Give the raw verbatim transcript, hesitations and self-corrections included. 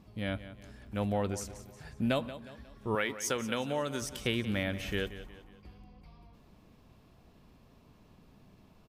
Yeah. No more of this. Nope. Right, so no more of this caveman shit.